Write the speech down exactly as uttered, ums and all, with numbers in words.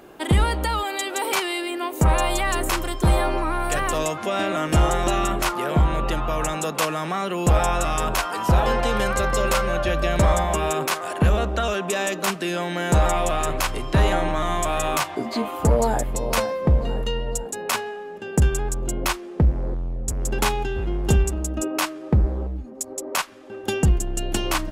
Arriba está bueno el viaje, baby, no falla, siempre tu llamada. Que todo fue de la nada, llevamos tiempo hablando toda la madrugada. Pensaba en ti mientras toda la noche quemaba. Arrebatado el viaje contigo me daba y te llamaba. G cuatro.